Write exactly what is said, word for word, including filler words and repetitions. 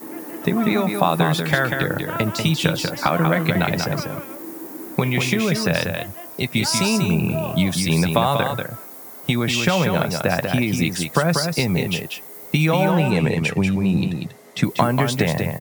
They reveal Father's character and teach us how to recognize him. When Yeshua said, "If you've seen me, you've seen the Father," he was showing us that he is the express image, the only image we need to understand